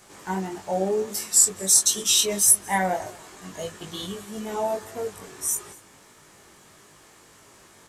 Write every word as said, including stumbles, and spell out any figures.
I'm an old, superstitious Arab, and I believe in our progress.